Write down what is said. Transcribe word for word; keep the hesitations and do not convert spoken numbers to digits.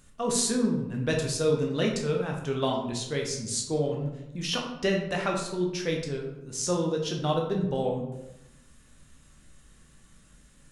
Oh, soon, and better so than later, after long disgrace and scorn, you shot dead the household traitor, the soul that should not have been born.